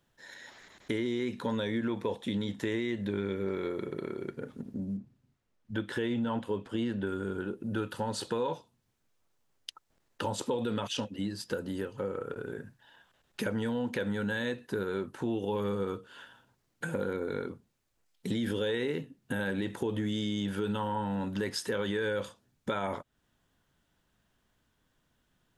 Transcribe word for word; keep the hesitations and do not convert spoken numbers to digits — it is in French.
et qu'on a eu l'opportunité de, de créer une entreprise de, de transport, transport de marchandises, c'est-à-dire euh, camions, camionnettes, euh, pour euh, euh, livrer euh, les produits venant de l'extérieur par